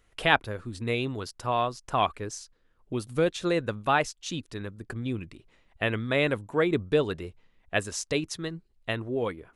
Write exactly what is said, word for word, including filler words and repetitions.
captor, whose name was Tars Tarkas, was virtually the vice chieftain of the community and a man of great ability as a statesman and warrior.